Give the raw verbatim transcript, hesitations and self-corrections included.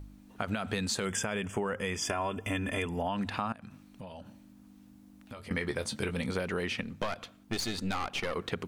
I've not been so excited for a salad in a long time. Well, okay, maybe that's a bit of an exaggeration, but this is nacho, typical